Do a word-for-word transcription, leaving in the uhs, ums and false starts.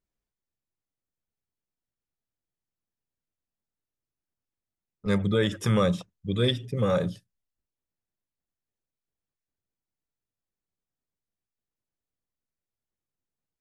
Ne, bu da ihtimal. Bu da ihtimal.